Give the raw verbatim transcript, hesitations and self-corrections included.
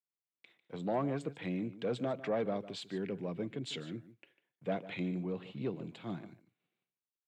As long as the pain does not drive out the spirit of love and concern, that pain will heal in time.